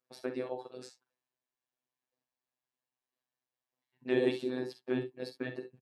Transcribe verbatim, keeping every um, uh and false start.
was bei dir auch ist. Nö, wichtiges Bildnis bildet